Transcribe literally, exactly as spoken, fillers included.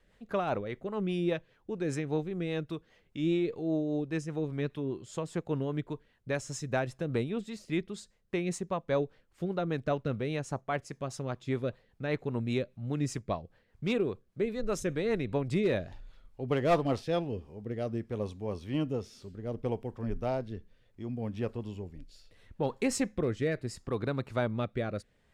E claro, a economia, o desenvolvimento e o desenvolvimento socioeconômico dessa cidade também. E os distritos têm esse papel fundamental também, essa participação ativa na economia municipal. Miro, bem-vindo à C B N, bom dia. Obrigado, Marcelo, obrigado aí pelas boas-vindas, obrigado pela oportunidade e um bom dia a todos os ouvintes. Bom, esse projeto, esse programa que vai mapear as